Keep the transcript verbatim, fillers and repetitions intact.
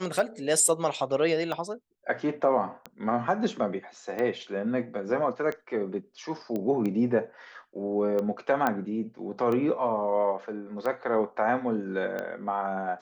ما دخلت اللي هي الصدمة الحضارية دي اللي حصلت؟ اكيد طبعا، ما حدش ما بيحسهاش، لانك ب- زي ما قلت لك بتشوف وجوه جديدة ومجتمع جديد وطريقة في المذاكرة والتعامل مع